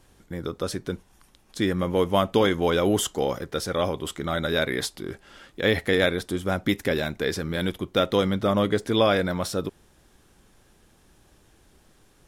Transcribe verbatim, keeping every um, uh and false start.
niin tota, sitten siihen mä voin vaan toivoa ja uskoa, että se rahoituskin aina järjestyy. Ja ehkä järjestyisi vähän pitkäjänteisemmin. Ja nyt kun tämä toiminta on oikeasti laajenemassa,